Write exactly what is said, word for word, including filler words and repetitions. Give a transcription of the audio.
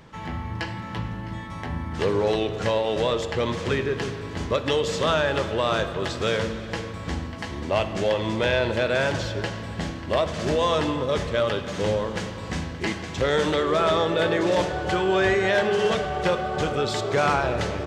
The roll call was completed, but no sign of life was there. Not one man had answered, not one accounted for. He turned around and he walked away and looked up to the sky.